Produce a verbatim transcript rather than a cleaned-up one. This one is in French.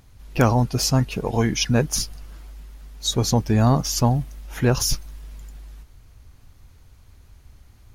quarante-cinq rue Schnetz, soixante et un, cent, Flers